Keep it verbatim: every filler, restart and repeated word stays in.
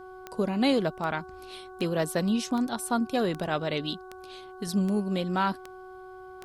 کورنیو لپاره د ورځني ژوند اسانتیاوې برابروي. زموږ میلمه